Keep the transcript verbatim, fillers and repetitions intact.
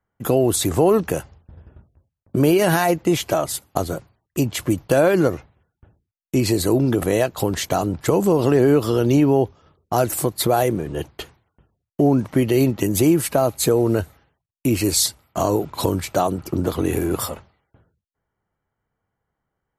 große Folgen. Mehrheit ist das. Also in Spitälern ist es ungefähr konstant, schon auf ein bisschen höherem Niveau als vor zwei Monaten. Und bei den Intensivstationen ist es auch konstant und ein bisschen höher.